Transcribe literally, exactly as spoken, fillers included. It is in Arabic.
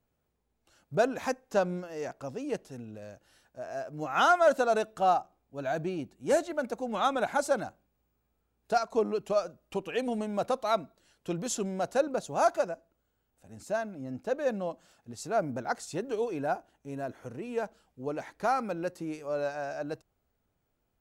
بل حتى قضية معاملة الأرقاء والعبيد يجب أن تكون معاملة حسنة، تأكل تطعمهم مما تطعم، تلبسهم مما تلبس، وهكذا. فالإنسان ينتبه أنه الإسلام بالعكس يدعو إلى إلى الحرية والأحكام التي التي